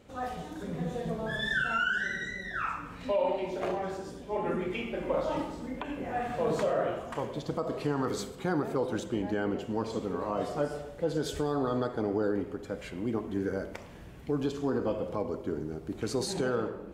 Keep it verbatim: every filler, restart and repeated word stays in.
Oh, okay, so you want us to, oh, to repeat the question? Oh, sorry. Oh, just about the camera. The camera filter's being damaged more so than our eyes. I, because it's stronger, I'm not going to wear any protection. We don't do that. We're just worried about the public doing that because they'll stare